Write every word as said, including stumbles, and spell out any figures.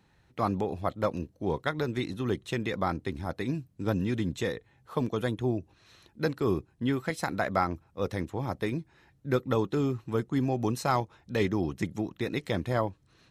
Toàn bộ hoạt động của các đơn vị du lịch trên địa bàn tỉnh Hà Tĩnh gần như đình trệ, không có doanh thu. Đơn cử như khách sạn Đại Bàng ở thành phố Hà Tĩnh được đầu tư với quy mô bốn sao, đầy đủ dịch vụ tiện ích kèm theo.